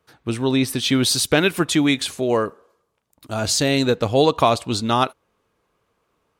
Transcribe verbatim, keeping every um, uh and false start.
was released that she was suspended for two weeks for uh, saying that the Holocaust was not